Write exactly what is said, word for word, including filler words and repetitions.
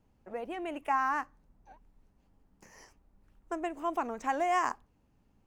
เวที่อเมริกามันเป็นความฝันของฉันเลยอะ